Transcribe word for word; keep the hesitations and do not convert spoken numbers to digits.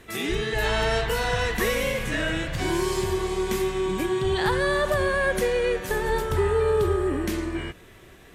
للأبد تكون.